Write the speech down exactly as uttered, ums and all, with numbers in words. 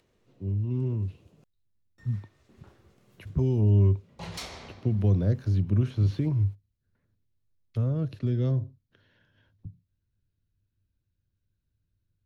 Hum, tipo, tipo bonecas e bruxas assim? Ah, que legal.